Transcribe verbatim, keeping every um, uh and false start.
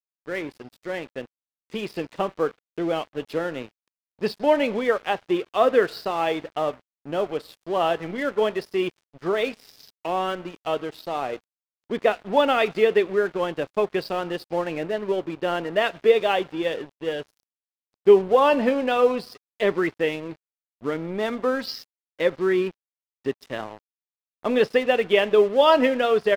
grace and strength and peace and comfort throughout the journey. This morning we are at the other side of Noah's flood, and we are going to see grace on the other side. We've got one idea that we're going to focus on this morning, and then we'll be done. And that big idea is this: the one who knows everything remembers every detail. I'm going to say that again. The one who knows